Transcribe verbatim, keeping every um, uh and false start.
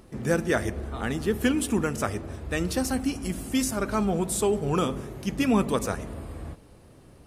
विद्यार्थी आहेत आणि जे फिल्म स्टुडंट्स आहेत त्यांच्यासाठी इफ्फी सारखा महोत्सव होणं किती महत्त्वाचं आहे?